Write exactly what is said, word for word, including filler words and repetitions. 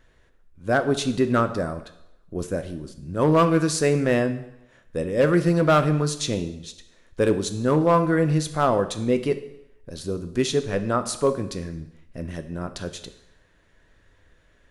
That which he did not doubt was that he was no longer the same man, that everything about him was changed, that it was no longer in his power to make it as though the bishop had not spoken to him and had not touched him.